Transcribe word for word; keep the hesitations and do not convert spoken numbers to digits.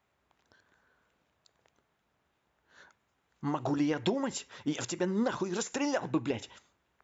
Могу ли я думать? Я в тебя нахуй расстрелял бы, блядь!